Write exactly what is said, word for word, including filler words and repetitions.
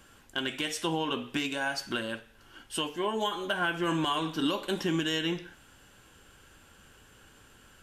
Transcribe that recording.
and it gets to hold a big ass blade. So if you're wanting to have your model to look intimidating,